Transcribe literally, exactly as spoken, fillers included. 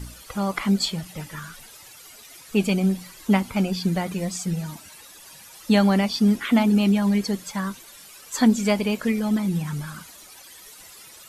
더 감추었다가 이제는 나타내신 바 되었으며 영원하신 하나님의 명을 조차 선지자들의 글로 말미암아